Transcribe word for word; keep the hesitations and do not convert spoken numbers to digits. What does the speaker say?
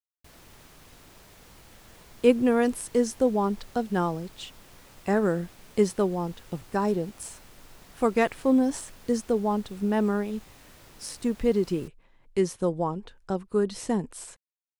Ignorance is the want of knowledge. Error is the want of guidance. Forgetfulness is the want of memory. Stupidity is the want of good sense.